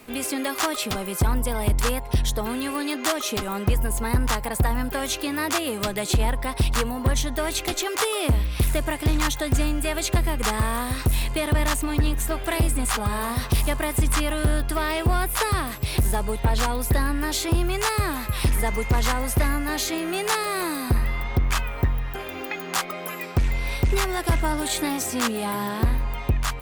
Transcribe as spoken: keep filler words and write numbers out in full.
Весь недоходчиво, ведь он делает вид, что у него нет дочери, он бизнесмен. Так расставим точки над «и». Его дочерка, ему больше дочка, чем ты. Ты проклянешь тот день, девочка, когда первый раз мой ник вслух произнесла. Я процитирую твоего отца: забудь, пожалуйста, наши имена. Забудь, пожалуйста, наши имена. Неблагополучная семья.